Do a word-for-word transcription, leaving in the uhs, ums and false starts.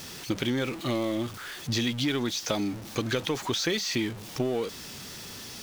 Например, делегировать там подготовку сессии по